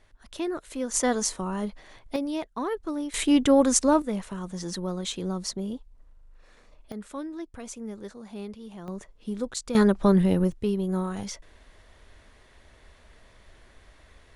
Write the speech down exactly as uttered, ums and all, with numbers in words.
I cannot feel satisfied, and yet I believe few daughters love their fathers as well as she loves me." And fondly pressing the little hand he held, he looked down upon her with beaming eyes.